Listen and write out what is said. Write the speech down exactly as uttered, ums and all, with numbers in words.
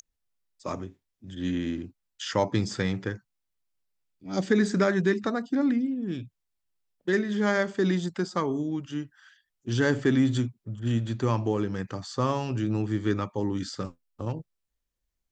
sabe? De shopping center. A felicidade dele tá naquilo ali. Ele já é feliz de ter saúde, já é feliz de, de, de ter uma boa alimentação, de não viver na poluição.